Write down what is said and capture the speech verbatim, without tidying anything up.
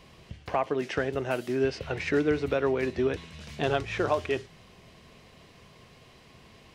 properly trained on how to do this. I'm sure there's a better way to do it, and I'm sure I'll get